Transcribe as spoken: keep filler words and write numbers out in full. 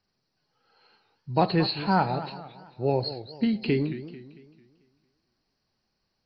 But his heart was speaking.